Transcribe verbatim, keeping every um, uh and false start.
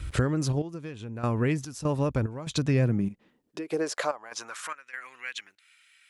Sherman's whole division now raised itself up and rushed at the enemy. Dick and his comrades in the front of their own regiment.